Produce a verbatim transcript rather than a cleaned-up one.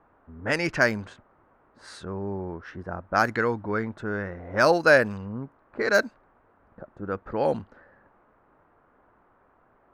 many times. So she's a bad girl going to hell then. Okay then, cut to the prom.